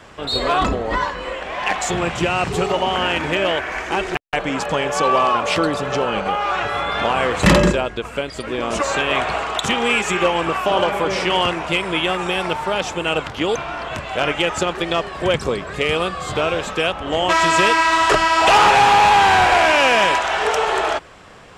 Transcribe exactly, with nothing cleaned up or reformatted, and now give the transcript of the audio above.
Excellent job to the line, Hill. I'm happy he's playing so well, and I'm sure he's enjoying it. Myers comes out defensively on Singh. Too easy, though, in the follow for Sean King, the young man, the freshman out of Guild. Got to get something up quickly. Kalen, stutter step, launches it. Got it!